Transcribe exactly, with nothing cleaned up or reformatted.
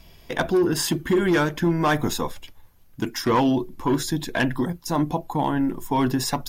Apple is superior to Microsoft. The troll posted and grabbed some popcorn for the subs